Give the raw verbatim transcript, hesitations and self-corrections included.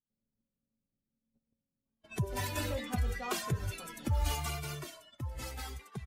They have a doctor's appointment.